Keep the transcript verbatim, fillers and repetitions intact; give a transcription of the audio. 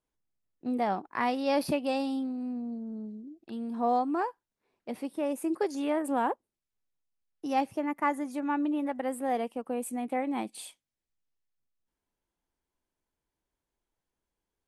Então, aí eu cheguei em, em Roma, eu fiquei cinco dias lá, e aí fiquei na casa de uma menina brasileira que eu conheci na internet.